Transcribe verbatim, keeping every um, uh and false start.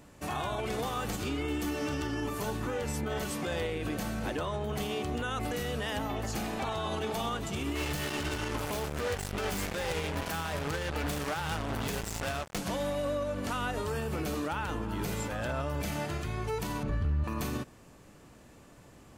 I only want you for Christmas, baby. I don't need nothing else. I only want you for Christmas, baby. Tie a ribbon around yourself. Oh, tie a ribbon around yourself.